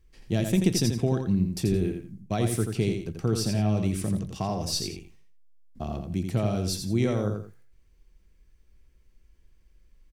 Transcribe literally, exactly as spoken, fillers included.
Yeah, I think it's important to bifurcate the personality from the policy uh, because we are